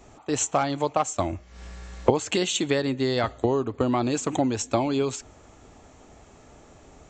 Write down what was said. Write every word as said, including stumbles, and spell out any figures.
está em votação. Os que estiverem de acordo permaneçam como estão e os